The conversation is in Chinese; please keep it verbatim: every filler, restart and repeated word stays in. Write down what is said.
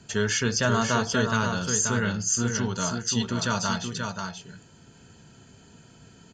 学是加拿大最大的私人资助的基督教大学。